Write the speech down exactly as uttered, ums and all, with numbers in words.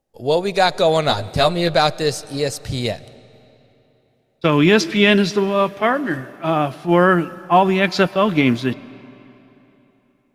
What we got going on? Tell me about this E S P N. So E S P N is the uh, partner uh, for all the X F L games that